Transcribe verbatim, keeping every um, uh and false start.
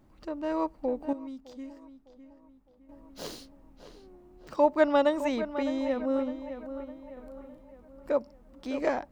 จำได้ว่าโผกูมีกิ๊กคบกันมาตั้งสี่ปีอะมึงกับกิ๊กอะ